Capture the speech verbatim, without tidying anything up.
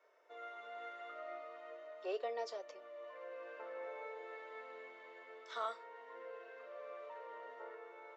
यही करना चाहती हूँ। हाँ